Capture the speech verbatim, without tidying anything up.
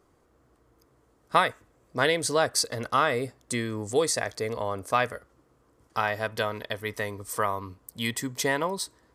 Hi, my name's Lex, and I do voice acting on Fiverr. I have done everything from YouTube channels